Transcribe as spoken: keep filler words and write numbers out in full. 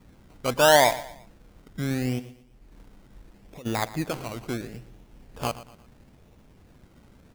แล้วก็มีผลลัพธ์ที่จะหายสูงครับ